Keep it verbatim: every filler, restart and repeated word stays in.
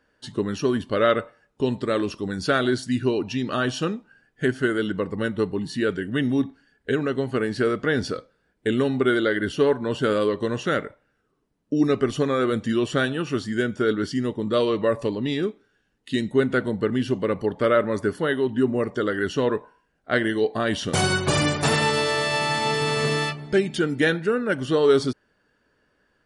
y comenzó a disparar contra los comensales, dijo Jim Ison, jefe del Departamento de Policía de Greenwood, en una conferencia de prensa. El nombre del agresor no se ha dado a conocer. Una persona de veintidós años, residente del vecino condado de Bartholomew, quien cuenta con permiso para portar armas de fuego, dio muerte al agresor, agregó Ison. Peyton Gendron, acusado de asesinato